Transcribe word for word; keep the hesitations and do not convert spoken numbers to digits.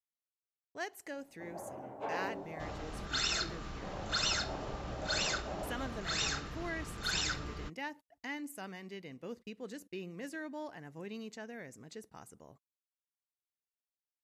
Let's go through some bad marriages from the Tudor period. Some of them ended in divorce, some ended in death, and some ended in both people just being miserable and avoiding each other as much as possible.